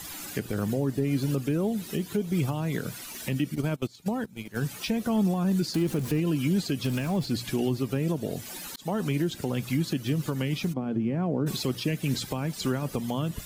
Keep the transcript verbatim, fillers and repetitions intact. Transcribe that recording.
If there are more days in the bill, it could be higher. And if you have a smart meter, check online to see if a daily usage analysis tool is available. Smart meters collect usage information by the hour, so checking spikes throughout the month